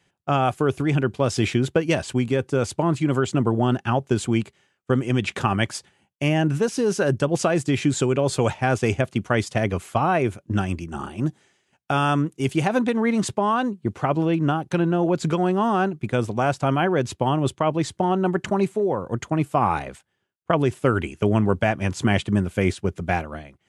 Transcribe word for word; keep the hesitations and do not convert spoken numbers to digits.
uh, for three hundred plus issues. But yes, we get uh, Spawn's Universe number one out this week from Image Comics. And this is a double-sized issue, so it also has a hefty price tag of five ninety-nine. Um, if you haven't been reading Spawn, you're probably not going to know what's going on, because the last time I read Spawn was probably Spawn number twenty-four or twenty-five, probably thirty, the one where Batman smashed him in the face with the Batarang.